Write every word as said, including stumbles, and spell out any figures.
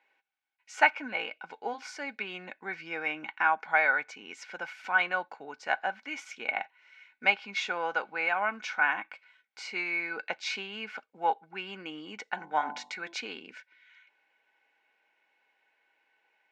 Secondly, I've also been reviewing our priorities for the final quarter of this year, making sure that we are on track to achieve what we need and want to achieve.